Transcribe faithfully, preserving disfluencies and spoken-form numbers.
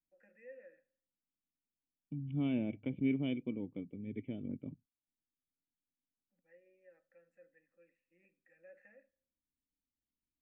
कर दिया है। हाँ यार, कश्मीर फाइल को लॉक कर दो मेरे ख्याल में तो। भाई आपका आंसर बिल्कुल ही गलत है।